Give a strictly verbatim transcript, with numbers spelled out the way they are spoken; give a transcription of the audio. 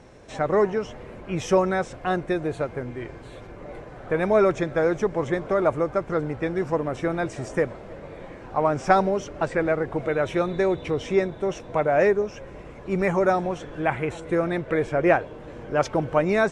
Desarrollos y zonas antes desatendidas. Tenemos el ochenta y ocho por ciento de la flota transmitiendo información al sistema. Avanzamos hacia la recuperación de ochocientos paraderos y mejoramos la gestión empresarial. Las compañías